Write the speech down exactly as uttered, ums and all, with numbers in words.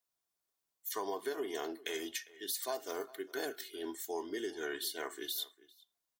From a very young age, his father prepared him for military service.